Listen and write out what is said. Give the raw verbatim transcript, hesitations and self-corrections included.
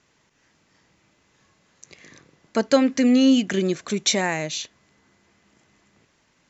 потом ты мне игры не включаешь